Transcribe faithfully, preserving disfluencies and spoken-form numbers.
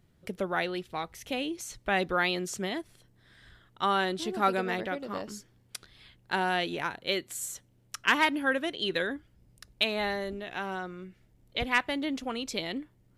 at the Riley Fox case by Brian Smith on Chicago Mag dot com. Uh, yeah, it's, I hadn't heard of it either. And, um, it happened in twenty ten.